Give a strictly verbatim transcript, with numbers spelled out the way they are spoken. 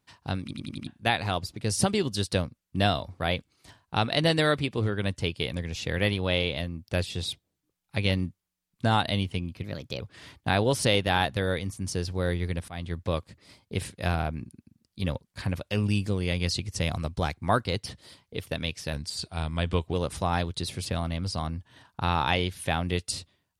Um, that helps because some people just don't know, right? Um, and then there are people who are going to take it and they're going to share it anyway, and that's just, again, not anything you could really do. Now, I will say that there are instances where you're going to find your book, if um, you know, kind of illegally, I guess you could say, on the black market, if that makes sense. Uh, my book, Will It Fly, which is for sale on Amazon, uh, I found it